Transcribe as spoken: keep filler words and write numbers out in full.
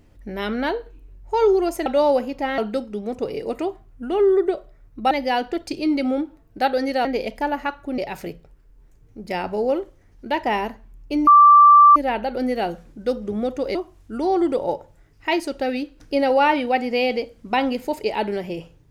namnal hol wuro Senegal hitaan dogdu moto e oto lolludo Senegal totti inde mum dadondirande e kala hakkunde Afrique jaabowol Dakar indira dadoniral dogdu moto e loludo o hayso tawi ina wawi wadirede bangi fof e aduna he